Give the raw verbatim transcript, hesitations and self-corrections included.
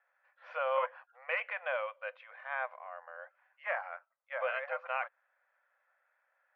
So, make a note that you have armor. Yeah, yeah. But it does not...